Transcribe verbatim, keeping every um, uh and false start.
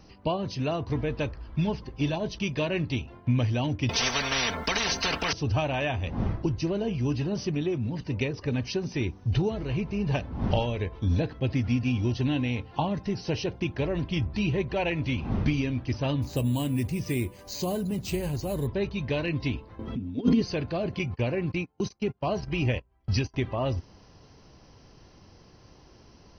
पाँच लाख रुपए तक मुफ्त इलाज की गारंटी। महिलाओं के जीवन में बड़े स्तर पर सुधार आया है। उज्ज्वला योजना से मिले मुफ्त गैस कनेक्शन से धुआं रहित ईंधन और लखपति दीदी योजना ने आर्थिक सशक्तिकरण की दी है गारंटी। पीएम किसान सम्मान निधि से साल में छह हजार रुपए की गारंटी। मोदी सरकार की गारंटी उसके पास भी है जिसके पास